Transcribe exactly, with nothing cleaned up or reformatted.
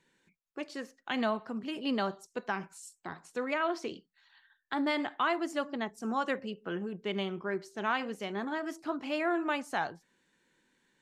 which is, I know, completely nuts, but that's that's the reality. And then I was looking at some other people who'd been in groups that I was in, and I was comparing myself.